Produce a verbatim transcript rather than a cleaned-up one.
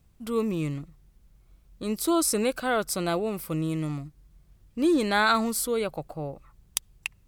Dumienu. Ntoosi ne carrot na ɛwɔ mfoni no mu. Ne nyinaa ahosuo yɛ kɔkɔɔ.